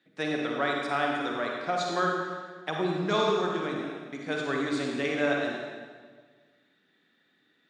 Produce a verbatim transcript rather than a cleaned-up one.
thing at the right time for the right customer, and we know that we're doing that because we're using data and